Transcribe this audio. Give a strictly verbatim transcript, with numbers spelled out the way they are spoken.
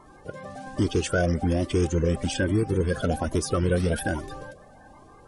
این کشور میگویند که جلوی پیشروی گروه خلافت اسلامی را گرفتند.